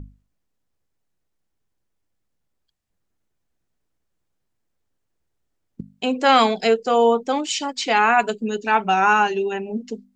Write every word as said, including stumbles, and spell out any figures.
Então, eu tô tão chateada com o meu trabalho, é muito